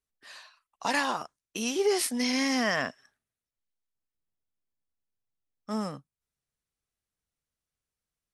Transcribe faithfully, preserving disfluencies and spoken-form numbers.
あら、いいですね。うん。